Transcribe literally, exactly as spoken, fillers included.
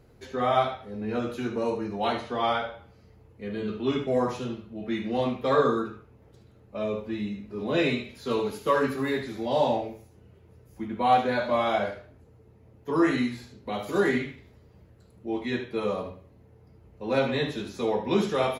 stripe, and the other two above will be the white stripe. And then the blue portion will be one third of the, the length. So it's thirty-three inches long. We divide that by threes, by three, we'll get uh, eleven inches. So our blue stripes